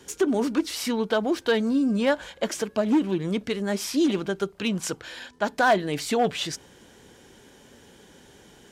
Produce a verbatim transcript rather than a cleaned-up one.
Это может быть в силу того, что они не экстраполировали, не переносили вот этот принцип тотальной, всеобщей